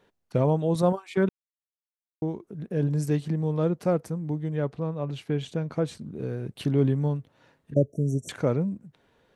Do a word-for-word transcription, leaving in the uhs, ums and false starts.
Tamam, o zaman şöyle, bu elinizdeki limonları tartın. Bugün yapılan alışverişten kaç e, kilo limon yaptığınızı çıkarın.